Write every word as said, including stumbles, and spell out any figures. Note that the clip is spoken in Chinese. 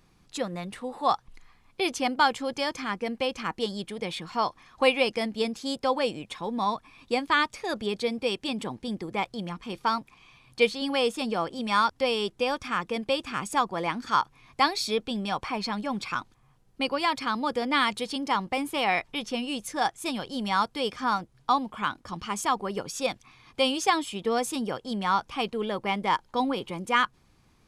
就能出货。日前爆出 Delta 跟 Beta 变异株的时候，辉瑞跟 B N T 都未雨绸缪，研发特别针对变种病毒的疫苗配方。只是因为现有疫苗对 Delta 跟 Beta 效果良好，当时并没有派上用场。美国药厂莫德纳执行长 Ben Sayer 日前预测，现有疫苗对抗 Omicron 恐怕效果有限，等于向许多现有疫苗态度乐观的公卫专家。